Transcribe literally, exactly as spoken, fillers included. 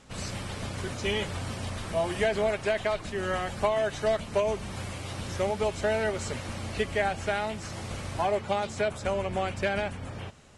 fifteen. Well, you guys want to deck out your uh, car, truck, boat, snowmobile trailer with some kick-ass sounds. Auto Concepts, Helena, Montana.